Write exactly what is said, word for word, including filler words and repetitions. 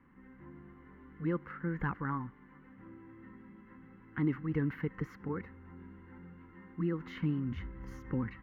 We'll prove that wrong. And if we don't fit the sport, we'll change the sport.